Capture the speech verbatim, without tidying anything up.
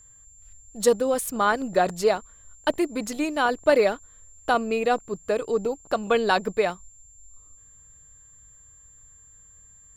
ਜਦੋਂ ਅਸਮਾਨ ਗਰਜਿਆ ਅਤੇ ਬਿਜਲੀ ਨਾਲ ਭਰਿਆ ਤਾਂ ਮੇਰਾ ਪੁੱਤਰ ਉਦੋਂ ਕੰਬਣ ਲੱਗ ਪਿਆ।